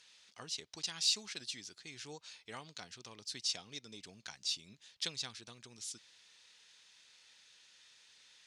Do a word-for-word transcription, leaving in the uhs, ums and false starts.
而且不加修饰的句子，可以说也让我们感受到了最强烈的那种感情，正像是当中的四